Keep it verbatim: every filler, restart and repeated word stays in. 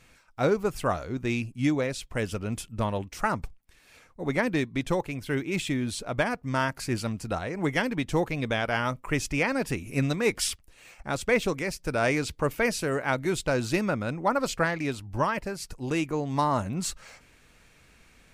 overthrow the U S President Donald Trump. Well, we're going to be talking through issues about Marxism today, and we're going to be talking about our Christianity in the mix. Our special guest today is Professor Augusto Zimmermann, one of Australia's brightest legal minds.